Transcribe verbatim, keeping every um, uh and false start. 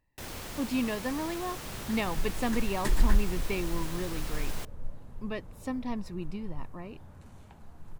Oh, do you know them really well? No, but somebody else told me that they were really great. But sometimes we do that, right?